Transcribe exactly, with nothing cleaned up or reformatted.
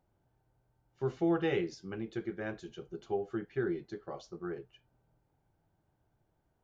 For four days, many took advantage of the toll-free period to cross the bridge.